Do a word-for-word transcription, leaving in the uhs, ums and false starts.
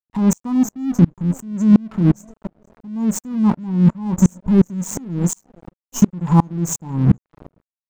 As funds started, concerns increased, and though still not knowing how to suppose in serious, she could hardly stand.